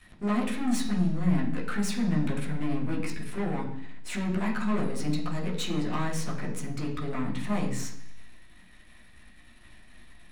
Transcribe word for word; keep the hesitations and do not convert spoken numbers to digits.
Light from the swinging lamp that Chris remembered from many weeks before threw black hollows into Claggett Chew's eye sockets and deeply lined face.